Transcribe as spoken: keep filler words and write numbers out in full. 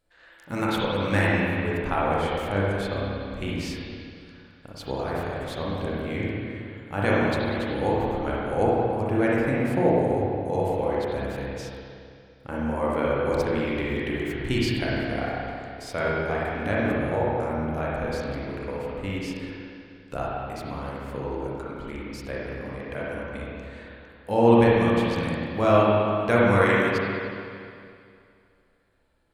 And that's what the men with power should focus on, peace. That's what I focus on, don't you? I don't want to wage war, promote war, or do anything for war, or for its benefits. I'm more of a whatever you do, do it for peace kind of guy. So I condemn the war, and I personally would call for peace. That is my full and complete statement on it, don't help me. All a bit much, isn't it? Well, don't worry, it's